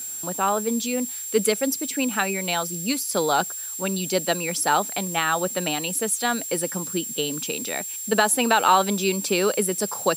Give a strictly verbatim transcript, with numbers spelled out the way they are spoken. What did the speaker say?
With Olive and June, the difference between how your nails used to look when you did them yourself and now with the Mani system is a complete game changer. The best thing about Olive and June too is it's a quick